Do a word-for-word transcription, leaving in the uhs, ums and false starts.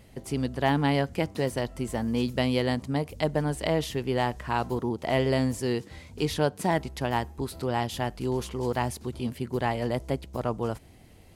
című drámája kétezer-tizennégyben jelent meg, ebben az első világháborút ellenző és a cári család pusztulását jósló Rászputyin figurája lett egy parabola.